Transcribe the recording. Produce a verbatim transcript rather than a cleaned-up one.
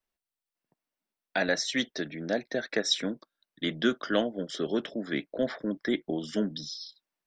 À la suite d'une altercation, les deux clans vont se retrouver confrontés aux zombies.